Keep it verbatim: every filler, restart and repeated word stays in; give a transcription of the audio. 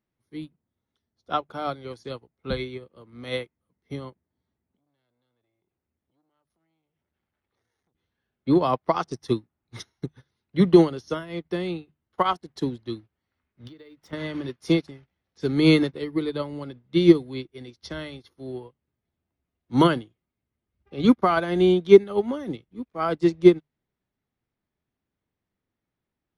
feet. Stop calling yourself a player, a Mac, a pimp. You are a prostitute. You doing the same thing prostitutes do. Get a time and attention to men that they really don't want to deal with in exchange for money. And you probably ain't even getting no money. You probably just getting